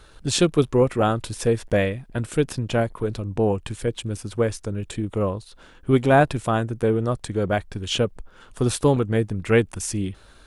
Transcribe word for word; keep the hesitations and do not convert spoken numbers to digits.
The ship was brought round to Safe Bay, and Fritz and Jack went on board to fetch Missus West and her two girls, who were glad to find that they were not to go back to the ship, for the storm had made them dread the sea.